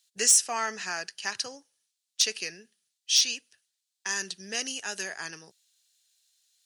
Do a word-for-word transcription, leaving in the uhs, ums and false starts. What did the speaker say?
This farm had cattle, chicken, sheep, and many other animals.